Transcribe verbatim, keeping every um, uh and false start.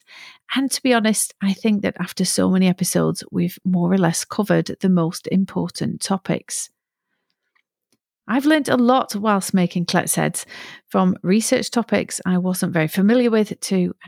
And to be honest, I think that after so many episodes, we've more or less covered the most important topics. I've learned a lot whilst making Klutz Heads, from research topics I wasn't very familiar with to